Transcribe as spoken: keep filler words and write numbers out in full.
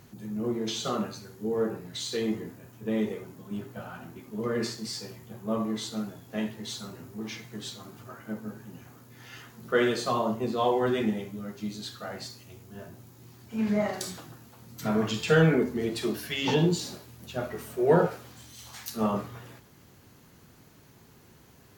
and to know your Son as their Lord and their Savior, that today they would believe God and be gloriously saved and love your Son and thank your Son and worship your Son forever and ever. We pray this all in his all-worthy name, Lord Jesus Christ. Amen. Amen. Now, would you turn with me to Ephesians chapter four? Um,